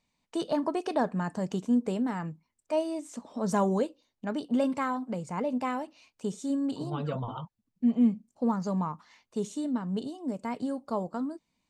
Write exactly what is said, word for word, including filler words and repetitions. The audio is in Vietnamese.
Cái em có biết cái đợt mà thời kỳ kinh tế mà cái h- dầu ấy nó bị lên cao, đẩy giá lên cao ấy, thì khi Mỹ Khủng hoảng dầu mỏ. ừ, ừ, khủng hoảng dầu mỏ, thì khi mà Mỹ người ta yêu cầu các nước